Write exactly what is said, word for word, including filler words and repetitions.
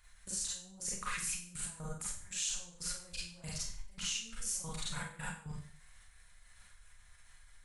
The store was in creasing floods, her shawls already wet, and she was off to her home.